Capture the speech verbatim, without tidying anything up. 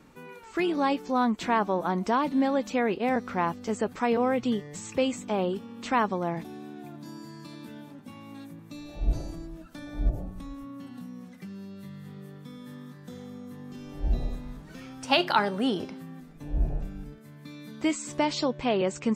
Free lifelong travel on D O D military aircraft is a priority. Space A, Traveler. Take our lead. This special pay is considered